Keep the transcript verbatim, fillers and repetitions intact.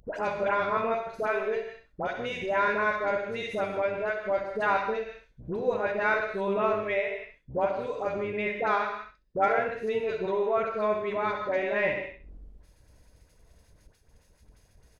अब्राहमक संग अति ध्यानाकर्षी संबंधक पश्चात दो हज़ार सोलह में पशु अभिनेता करण सिंह ग्रोवर से विवाह कैलनि।